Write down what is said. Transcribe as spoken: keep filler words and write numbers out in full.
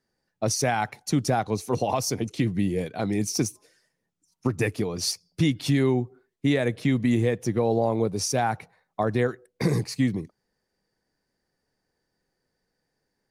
a sack, two tackles for loss, and a Q B hit. I mean, it's just ridiculous. P Q, he had a Q B hit to go along with a sack. Our Dar- excuse me.